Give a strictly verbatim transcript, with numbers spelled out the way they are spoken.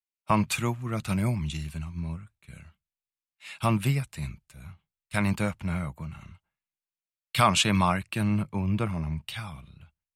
Han tror att han är omgiven av mörker. Han vet inte, kan inte öppna ögonen. Kanske är marken under honom kall,